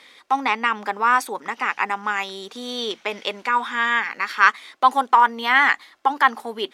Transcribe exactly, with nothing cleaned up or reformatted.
ต้องแนะนำกันว่าสวมหน้ากากอนามัยที่เป็น เอ็น เก้าสิบห้า นะคะบางคนตอนนี้ป้องกันโควิด